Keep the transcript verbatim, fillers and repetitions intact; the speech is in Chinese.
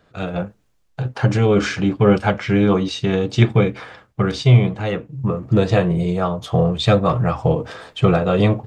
呃，他只有实力，或者他只有一些机会或者幸运，他也不不能像你一样从香港然后就来到英国。